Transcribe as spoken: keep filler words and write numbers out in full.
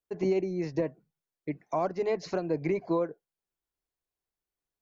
Another theory is that it originates from the Greek word